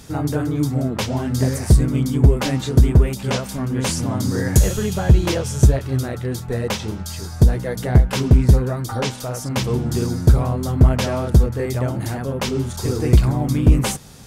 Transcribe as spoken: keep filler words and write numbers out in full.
I'm done, you won't wonder. That's assuming you eventually wake up from your slumber. Everybody else is acting like there's bad juju, like I got cooties or I'm cursed by some voodoo. Call on my dogs but they don't have a blues clue. If they call me and